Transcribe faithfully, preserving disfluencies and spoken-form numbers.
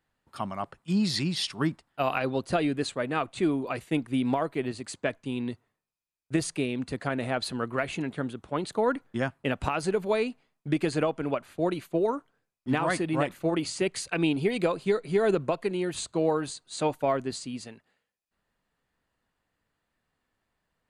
coming up. Easy Street. Uh, I will tell you this right now, too. I think the market is expecting this game to kind of have some regression in terms of points scored. Yeah. In a positive way, because it opened, what, forty-four? Now right, sitting right. at forty-six. I mean, here you go. Here, here are the Buccaneers' scores so far this season.